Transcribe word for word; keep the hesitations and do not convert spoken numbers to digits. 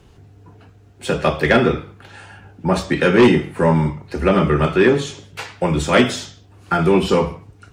set up the candle must be away from the flammable materials on the sides and also